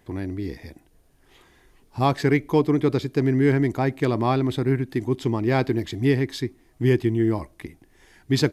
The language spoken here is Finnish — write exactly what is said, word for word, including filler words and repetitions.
rikkoutuneen miehen. Haaksi rikkoutunut, jota sitten myöhemmin kaikkialla maailmassa ryhdyttiin kutsumaan jäätyneeksi mieheksi, vietiin New Yorkiin, missä